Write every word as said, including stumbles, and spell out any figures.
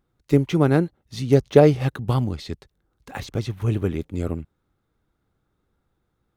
تِم چھِ ونان زِ یتھ جایہِ ہیٚکہ بم ٲسِتھ تہٕ اسہِ پزِ ؤلۍ ؤلۍ ییتہِ نیرُن۔